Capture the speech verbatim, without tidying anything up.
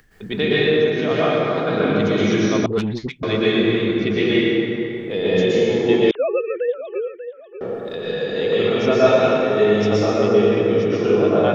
Bir de şu an